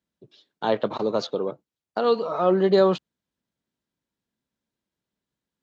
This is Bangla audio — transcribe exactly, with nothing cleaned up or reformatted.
আরেকটা ভালো কাজ করবা। আর ও অলরেডি অবশ্য